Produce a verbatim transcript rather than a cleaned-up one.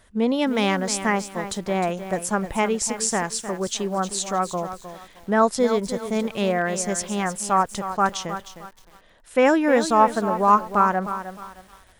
Many a man is thankful today that some petty success for which he once struggled melted into thin air as his hand sought to clutch it. Failure is often the rock bottom